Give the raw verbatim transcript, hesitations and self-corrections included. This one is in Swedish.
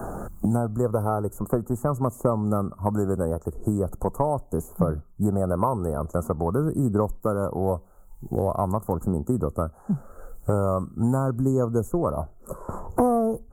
när blev det här liksom, för det känns som att sömnen har blivit en jäkligt het potatis för mm. gemene man egentligen, så både idrottare och, och annat folk som inte idrottar. Mm. Uh, när blev det så då? Uh,